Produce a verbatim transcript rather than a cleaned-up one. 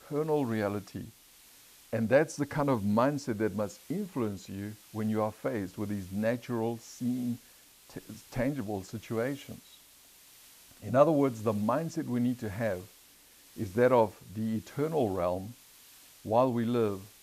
eternal reality. And that's the kind of mindset that must influence you when you are faced with these natural, seen, t- tangible situations. In other words, the mindset we need to have is that of the eternal realm while we live